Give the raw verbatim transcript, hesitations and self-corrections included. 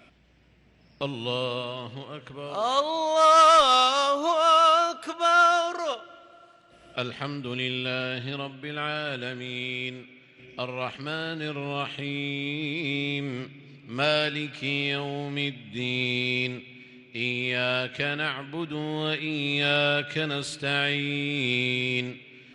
الله أكبر الله أكبر. الحمد لله رب العالمين الرحمن الرحيم مالك يوم الدين إياك نعبد وإياك نستعين